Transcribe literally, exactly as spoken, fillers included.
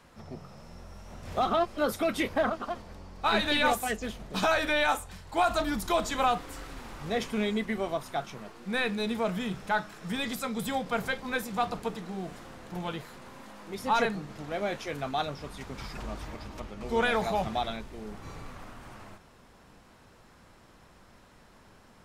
Aha, naskoči! Айде и аз! Айде и аз! Колата ми отскочи, брат! Нещо не ни бива в скачането. Не, не ни върви. Как? Винаги съм го взимал перфектно, днес и двата пъти го провалих. Мисля, Арен... че проблема е, че е намалям, защото си кончиш шоколад, си почва твърде много. Тореро хо! Намалянето...